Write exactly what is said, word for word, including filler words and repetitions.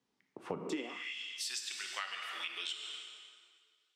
fourteen. System requirement for Windows